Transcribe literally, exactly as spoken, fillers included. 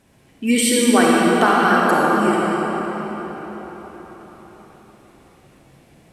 預算為五百萬港元。